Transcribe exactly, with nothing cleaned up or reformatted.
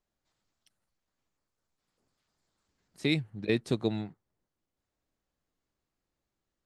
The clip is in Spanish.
Sí, de hecho, como